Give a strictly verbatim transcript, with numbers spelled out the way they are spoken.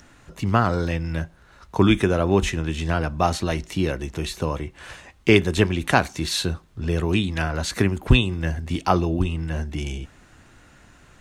Tim Allen, colui che dà la voce in originale a Buzz Lightyear di Toy Story, e da Jamie Lee Curtis, l'eroina, la Scream Queen di Halloween di